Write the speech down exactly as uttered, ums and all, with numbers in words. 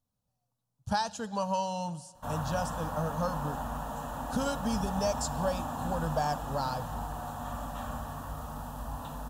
Patrick Mahomes and Justin Herbert could be the next great quarterback rival.